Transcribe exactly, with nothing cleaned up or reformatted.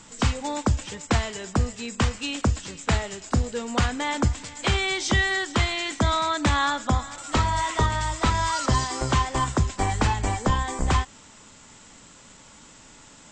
Je fais le boogie boogie, je fais le tour de moi-même et je vais en avant. La la la la la la la la la la.